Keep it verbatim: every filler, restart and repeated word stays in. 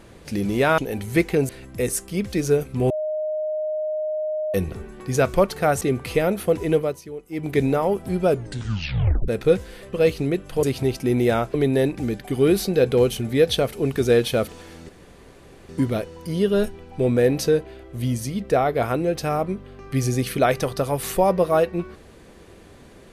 linear entwickeln. Es gibt diese Mo- ändern. Dieser Podcast im Kern von Innovation eben genau über die Treppe sprechen mit sich nicht linear Prominenten mit Größen der deutschen Wirtschaft und Gesellschaft über ihre Momente, wie sie da gehandelt haben, wie sie sich vielleicht auch darauf vorbereiten